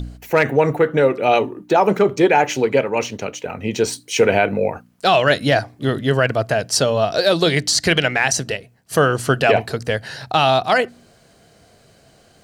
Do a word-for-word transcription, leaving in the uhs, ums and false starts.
Frank, one quick note. Uh, Dalvin Cook did actually get a rushing touchdown. He just should have had more. Oh, right. Yeah, you're you're right about that. So, uh, look, it just could have been a massive day for, for Dalvin yeah. Cook there. Uh, all right.